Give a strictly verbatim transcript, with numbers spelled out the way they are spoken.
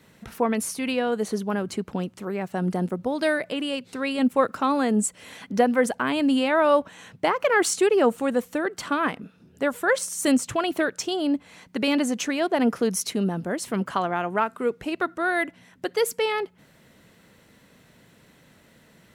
Performance Studio. This is one oh two point three F M Denver Boulder, eighty-eight point three in Fort Collins. Denver's Eye in the Arrow back in our studio for the third time. Their first since twenty thirteen. The band is a trio that includes two members from Colorado rock group Paper Bird, but this band